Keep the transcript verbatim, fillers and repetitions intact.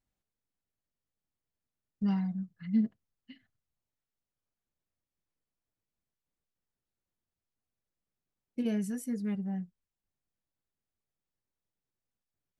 Claro. Sí, eso sí es verdad.